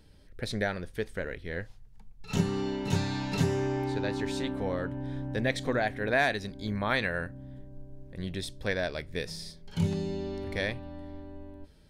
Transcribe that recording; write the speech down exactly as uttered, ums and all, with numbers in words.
pressing down on the fifth fret right here. So that's your C chord. The next chord after that is an E minor, and you just play that like this. Okay?